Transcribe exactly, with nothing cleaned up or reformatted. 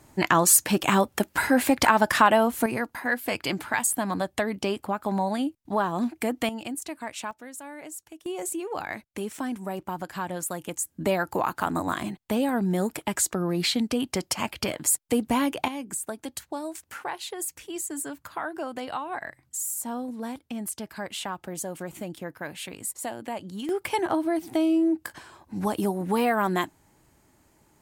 else pick out the perfect avocado for your perfect impress them on the third date guacamole? Well, good thing Instacart shoppers are as picky as you are. They find ripe avocados like it's their guac on the line. They are milk expiration date detectives. They bag eggs like the twelve precious pieces of cargo they are. So let Instacart shoppers overthink your groceries so that you can overthink what you'll wear on that